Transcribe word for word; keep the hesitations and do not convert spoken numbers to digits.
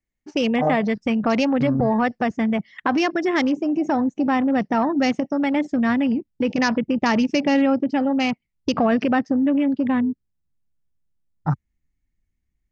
Famous हाँ। अरिजीत सिंह का, और ये मुझे हम्म। बहुत पसंद है। अभी आप मुझे हनी सिंह के सॉन्ग्स के बारे में बताओ, वैसे तो मैंने सुना नहीं है, लेकिन आप इतनी तारीफें कर रहे हो तो चलो मैं ये कॉल के बाद सुन लूंगी उनके गाने।